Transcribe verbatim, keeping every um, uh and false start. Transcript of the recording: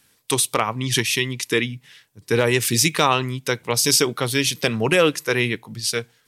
to správné řešení, který teda je fyzikální, tak vlastně se ukazuje, že ten model, který jakoby se